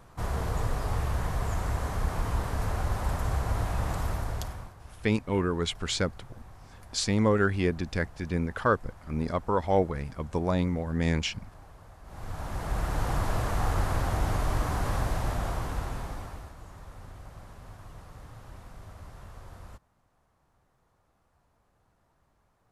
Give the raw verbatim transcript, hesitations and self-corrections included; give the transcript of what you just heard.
Faint odor was perceptible, the same odor he had detected in the carpet on the upper hallway of the Langmore mansion.